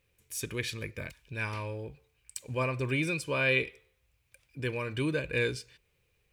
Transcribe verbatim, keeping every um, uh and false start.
situation like that. Now, one of the reasons why they want to do that is